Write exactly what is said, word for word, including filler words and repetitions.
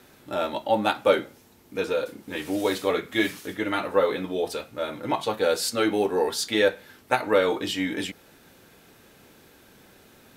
um, on that boat. There's a, you know, you've always got a good a good amount of rail in the water, um, and much like a snowboarder or a skier, that rail as you as you